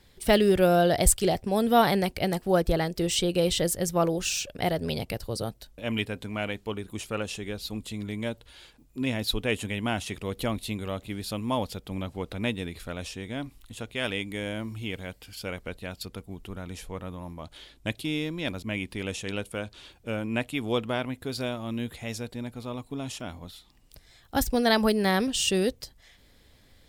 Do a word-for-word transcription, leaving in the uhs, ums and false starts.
felülről ez ki lett mondva, ennek, ennek volt jelentősége, és ez, ez valós eredményeket hozott. Említettünk már egy politikus feleséget, Sun Chinglinget. Néhány szót ejtsünk egy másikról, Jiang Qingről, aki viszont Mao Zedongnak volt a negyedik felesége, és aki elég uh, hírhedt szerepet játszott a kulturális forradalomban. Neki milyen az megítélése, illetve uh, neki volt bármi köze a nők helyzetének az alakulásához? Azt mondanám, hogy nem, sőt,